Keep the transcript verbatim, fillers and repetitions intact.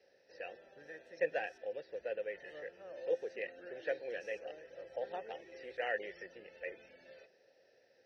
现在我们所在的位置是河浦县中山公园内的黄花岗七十二烈士纪念碑。